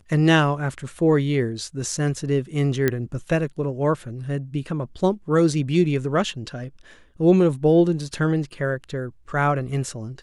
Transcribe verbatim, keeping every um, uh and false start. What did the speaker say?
And now, after four years, the sensitive, injured, and pathetic little orphan had become a plump, rosy beauty of the Russian type, a woman of bold and determined character, proud and insolent.